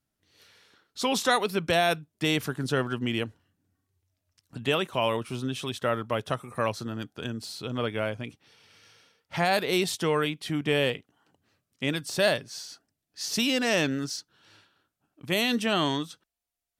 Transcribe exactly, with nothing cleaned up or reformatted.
So we'll start with the bad day for conservative media. The Daily Caller, which was initially started by Tucker Carlson and, and another guy, I think, had a story today. And it says, C N N's Van Jones